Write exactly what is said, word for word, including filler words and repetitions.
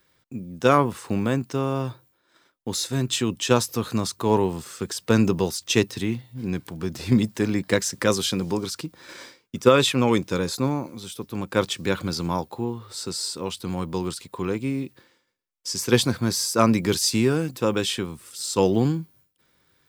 Да, в момента, освен че участвах наскоро в Expendables четири, непобедимите ли, как се казваше на български. И това беше много интересно, защото макар че бяхме за малко с още мои български колеги, се срещнахме с Анди Гарсия, това беше в Солун.